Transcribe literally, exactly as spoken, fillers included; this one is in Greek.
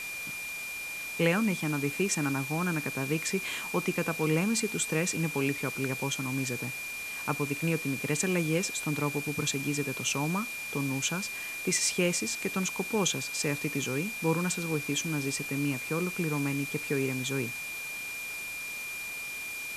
Πλέον έχει αναδυθεί σε έναν αγώνα να καταδείξει ότι η καταπολέμηση του στρες είναι πολύ πιο απλή από όσο νομίζετε. Αποδεικνύει ότι μικρές αλλαγές στον τρόπο που προσεγγίζετε το σώμα, το νου σας, τις σχέσεις και τον σκοπό σας σε αυτή τη ζωή μπορούν να σας βοηθήσουν να ζήσετε μια πιο ολοκληρωμένη και πιο ήρεμη ζωή.